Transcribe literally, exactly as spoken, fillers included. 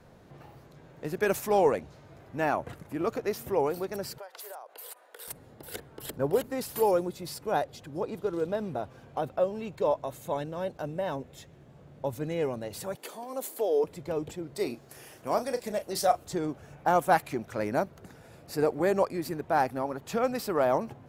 is a bit of flooring. Now, if you look at this flooring, we're going to scratch it up. Now, with this flooring, which is scratched, what you've got to remember, I've only got a finite amount of veneer on there, so I can't afford to go too deep. Now, I'm going to connect this up to our vacuum cleaner so that we're not using the bag. Now, I'm going to turn this around